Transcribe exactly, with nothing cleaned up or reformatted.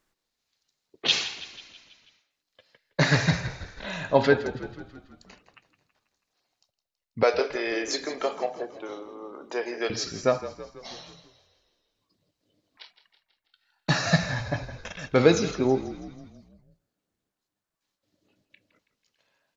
En fait, bah toi t'es Zuckerberg en fait de- des Riddles, c'est ça? Bah vas-y frérot.